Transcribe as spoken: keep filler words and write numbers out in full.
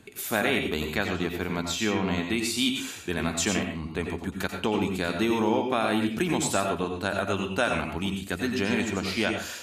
farebbe in caso di affermazione dei sì delle nazioni un tempo più cattolica d'Europa il primo Stato ad adottare una politica del genere sulla scia